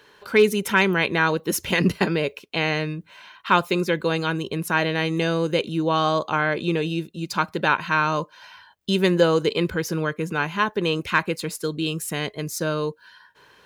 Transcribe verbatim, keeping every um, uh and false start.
crazy time right now with this pandemic and how things are going on the inside. And I know that you all are, you know, you you talked about how even though the in-person work is not happening, packets are still being sent. And so